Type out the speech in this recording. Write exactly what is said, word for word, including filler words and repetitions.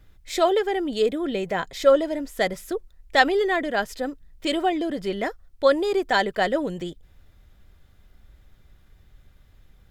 షోలవరం ఏరు లేదా షోలవరం సరస్సు తమిళనాడు రాష్ట్రం, తిరువళ్ళూరు జిల్లా, పొన్నేరి తాలూకాలో ఉంది.